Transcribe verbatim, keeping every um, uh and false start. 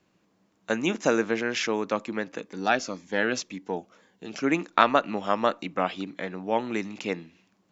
a new television show documented the lives of various people including Ahmad Mohamed Ibrahim and Wong Lin Ken